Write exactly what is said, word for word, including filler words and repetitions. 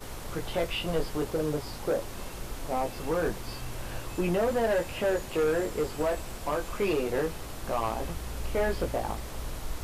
Protection is within the script, God's words. We know that our character is what our Creator, God, cares about.